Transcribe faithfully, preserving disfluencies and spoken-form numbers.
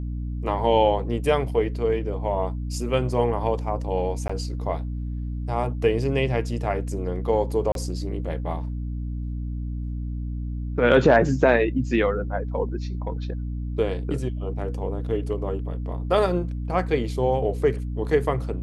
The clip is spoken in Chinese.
然后你这样回推的话，十分钟，然后他投三十块，他等于是那一台机台只能够做到时薪一百八。对，而且还是在一直有人来投的情况下。对，一直有人来投，才可以做到一百八。当然，他可以说我费，我可以放很